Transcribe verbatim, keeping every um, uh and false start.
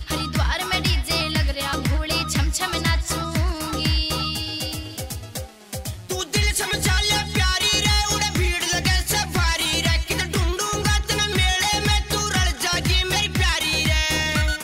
हरिद्वार में डीजे लग रहा घोड़े छम छम नाचूंगी। तू दिल समझा ले प्यारी रे उड़े भीड़ लगे सफारी रे किधर ढूंढूंगा तेरे मेले में तू रल जागी मेरी प्यारी रे।